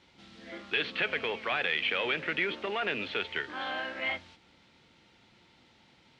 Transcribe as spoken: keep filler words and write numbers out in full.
This typical Friday show introduced the Lennon sisters.